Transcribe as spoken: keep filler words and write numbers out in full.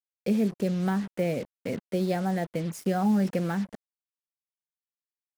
es el que más te, te, te llama la atención o el que más